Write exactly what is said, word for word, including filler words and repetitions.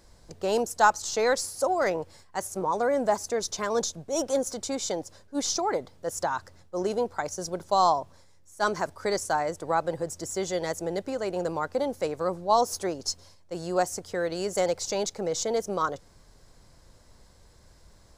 GameStop's shares soaring as smaller investors challenged big institutions who shorted the stock, believing prices would fall. Some have criticized Robinhood's decision as manipulating the market in favor of Wall Street. The U S Securities and Exchange Commission is monitoring